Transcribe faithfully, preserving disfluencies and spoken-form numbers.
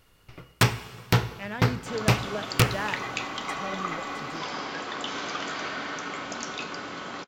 And I need to like let Dad tell me what to do.